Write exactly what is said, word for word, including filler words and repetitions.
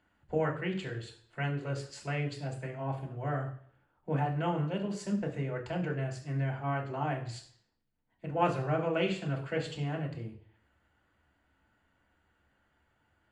Poor creatures, friendless slaves as they often were, who had known little sympathy or tenderness in their hard lives. It was a revelation of Christianity.